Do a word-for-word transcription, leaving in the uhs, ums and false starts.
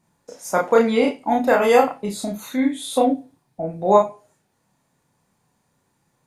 Sa poignée antérieure et son fût sont en bois.